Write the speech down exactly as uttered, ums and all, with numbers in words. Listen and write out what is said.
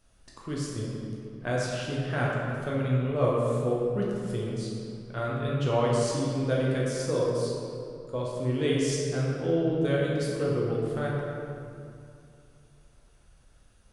Christine, as she had a feminine love for pretty things and enjoyed seeing delicate silks, costly lace, and all their indescribable fabric.